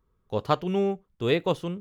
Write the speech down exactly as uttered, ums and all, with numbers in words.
কথাটোনো তয়ে কচোন